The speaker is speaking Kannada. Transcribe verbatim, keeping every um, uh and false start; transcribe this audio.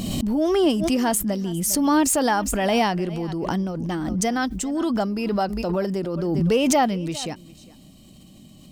ಭೂಮಿಯ ಇತಿಹಾಸದಲ್ಲಿ ಸುಮಾರು ಸಲ ಪ್ರಳಯ ಆಗಿರ್ಬೋದು ಅನ್ನೋದನ್ನ ಜನ ಚೂರು ಗಂಭೀರವಾಗಿ ತಗೊಳ್ದಿರೋದು ಬೇಜಾರಿನ ವಿಷಯ.